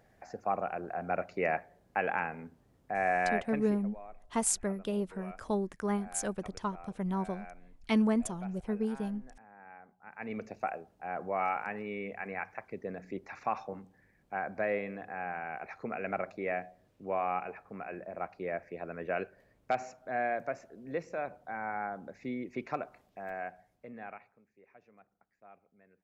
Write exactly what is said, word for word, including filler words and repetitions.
To her room, Hesper gave her a cold glance over the top of her novel and went on with her reading. أنا متفائل وأني أني أعتقد أن في تفاهم بين الحكومة الأمريكية والحكومة العراقية في هذا المجال بس بس لسه في في قلق إن راح يكون في هجمات أكثر من